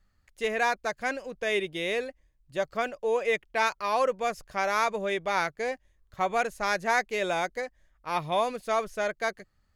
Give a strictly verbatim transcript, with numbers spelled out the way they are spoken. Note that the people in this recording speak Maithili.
चेहरा तखन उतरि गेल जखन ओ एकटा आओर बस खराब होयबाक खबर साझा केलक आ हम सब सड़कक